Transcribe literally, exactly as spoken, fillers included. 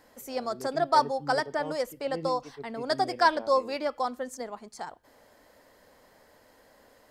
CM Chandrababu కలెక్టర్లు ఎస్పీలతో and ఉన్నతాధికారులతో video conference నిర్వహించారు.